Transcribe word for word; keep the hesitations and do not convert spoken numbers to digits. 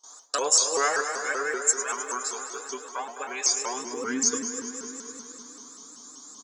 Those were various members of the two companies found the reason.